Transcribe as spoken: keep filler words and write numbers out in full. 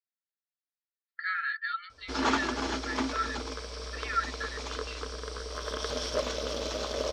Cara, eu não tenho certeza, mas olha, prioritariamente.